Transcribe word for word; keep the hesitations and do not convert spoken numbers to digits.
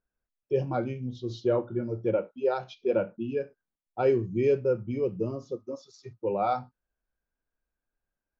termalismo social, crinoterapia, arte-terapia, ayurveda, biodança, dança circular,